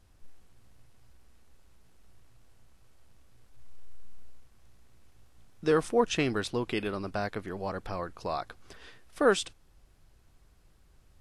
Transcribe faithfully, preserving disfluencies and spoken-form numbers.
There are four chambers located on the back of your water-powered clock. First,